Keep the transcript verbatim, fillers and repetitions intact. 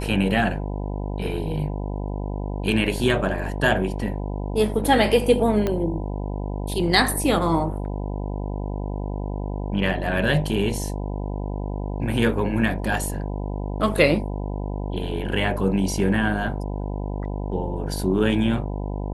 generar eh, energía para gastar, ¿viste? Y escúchame, ¿qué es tipo un gimnasio? Mira, la verdad es que es medio como una casa Ok. eh, reacondicionada por su dueño